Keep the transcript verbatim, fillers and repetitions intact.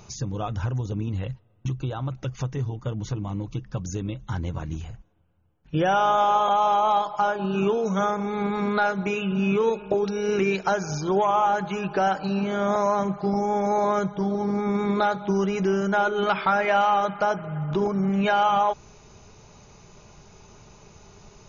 इससे मुराद हर वो जमीन है जो क़यामत तक फतेह होकर मुसलमानों के कब्जे में आने वाली है। या अय्युहन नबिय्यु कुल लिअज़वाजिका इन कुन्तुन्ना तुरिदनल हयातद दुनिया